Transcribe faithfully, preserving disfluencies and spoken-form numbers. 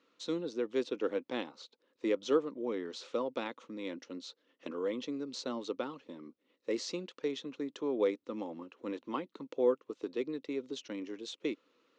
Soon as their visitor had passed, the observant warriors fell back from the entrance, and arranging themselves about him, they seemed patiently to await the moment when it might comport with the dignity of the stranger to speak.